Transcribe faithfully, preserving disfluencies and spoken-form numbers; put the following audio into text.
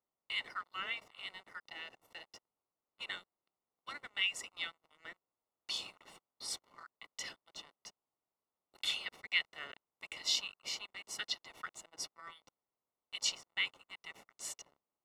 in her life and in her death that, you know, what an amazing young woman. Beautiful, smart, intelligent. We can't forget that because she, she made such a difference in this world, and she's making a difference still.